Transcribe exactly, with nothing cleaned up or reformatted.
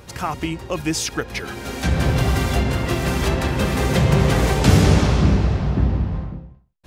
copy of this scripture.